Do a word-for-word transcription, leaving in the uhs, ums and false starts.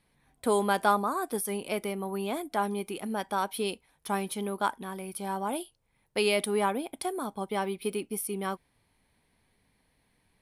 ထိုအမှတ်သားမှာသစိမ်းဧည့်သည်မဝင်ရန်တားမြစ်သည့်အမှတ်သားအဖြစ်ဒရိုင်ချင်တို့ကနားလည်ကြရပါတယ်။ပရဲထိုးရတွင်အထက်မှဖော်ပြပြီးဖြစ်သည့်ပစ္စည်းများ